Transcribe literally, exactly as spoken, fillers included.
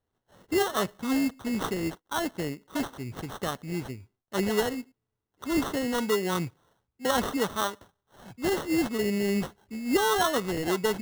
Here are three cliches I think Christy should stop using. Are you ready? Cliche number one, bless your heart. This usually means your elevator does